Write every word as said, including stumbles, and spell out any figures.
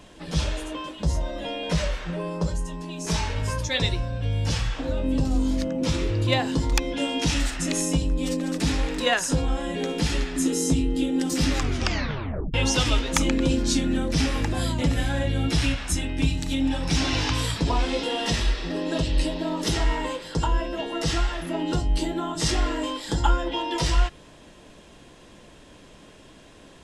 Trinity. Yeah. Yeah. Here's some of it. And I don't get to be, you know, why the looking all fly? I don't reply from looking all shy. I wonder why.